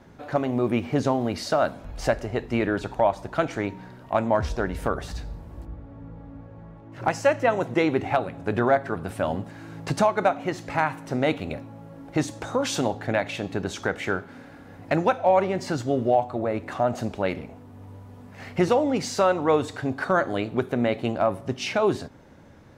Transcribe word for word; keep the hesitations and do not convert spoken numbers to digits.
Upcoming movie His Only Son, set to hit theaters across the country on March thirty-first. I sat down with David Helling, the director of the film, to talk about his path to making it, his personal connection to the scripture, and what audiences will walk away contemplating. His Only Son rose concurrently with the making of The Chosen.